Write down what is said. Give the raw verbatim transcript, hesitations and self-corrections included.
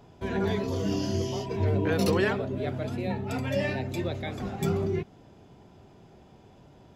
Y aparecía la activa casa.